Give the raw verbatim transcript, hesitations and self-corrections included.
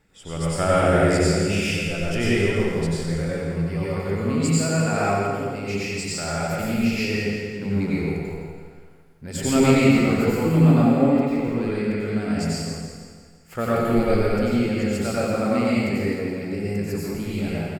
Sulla strada che si unisce dal gelo, come scriverebbe un mediocre cronista, l'auto esce di strada, finisce in un bivio. Nessuna verifica, per fortuna, ma molti problemi per il maestro. Frattura della tibia, aggiustata dalla mente, un'evidente zoppia,